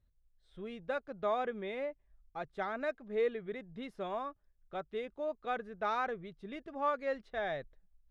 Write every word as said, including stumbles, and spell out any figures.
सुइदक दरमे अचानक भेल वृद्धि सँ कतेको कर्जदार विचलित भऽ गेल छथि।